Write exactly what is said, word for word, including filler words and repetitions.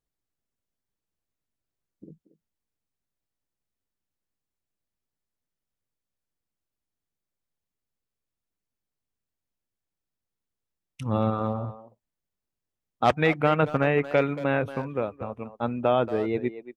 हाँ, आपने एक गाना सुना है, कल मैं सुन रहा था, मतलब अंदाज है ये भी,